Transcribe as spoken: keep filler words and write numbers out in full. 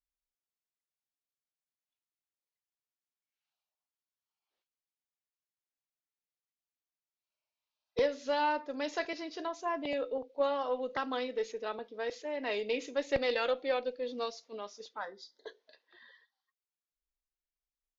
Exato, mas só que a gente não sabe o qual, o tamanho desse drama que vai ser, né? E nem se vai ser melhor ou pior do que os nossos com nossos pais.